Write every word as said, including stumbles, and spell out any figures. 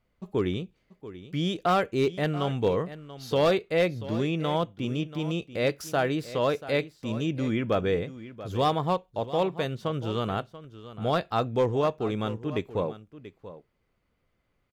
কৰি P R A N number ছয় এক দুই ন তিনি তিনি এক চাৰি ছয় এক তিনি দুইৰ বাবে যোৱা মাহত অটল পেঞ্চন যোজনাত মই আগবঢ়োৱা পৰিমাণটো দেখুৱাওক।